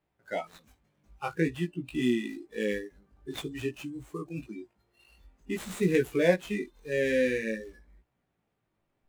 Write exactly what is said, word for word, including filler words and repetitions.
casa. Acredito que é, esse objetivo foi cumprido. Isso se reflete é,